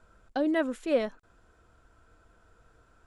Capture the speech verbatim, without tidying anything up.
Oh, never fear.